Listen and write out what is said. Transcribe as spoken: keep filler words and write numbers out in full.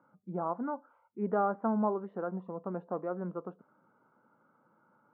javno i da samo malo više razmišljam o tome što objavljam, zato što